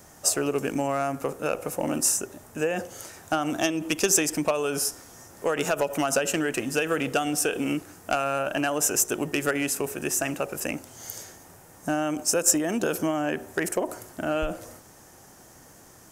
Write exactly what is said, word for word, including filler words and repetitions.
through a little bit more um, uh, performance there. Um, and because these compilers already have optimization routines, they've already done certain uh, analysis that would be very useful for this same type of thing. Um, so that's the end of my brief talk. Uh,